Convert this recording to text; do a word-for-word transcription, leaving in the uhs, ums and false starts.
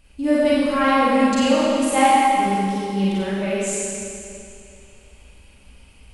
"You have been crying a good deal," he said, looking keenly into her face.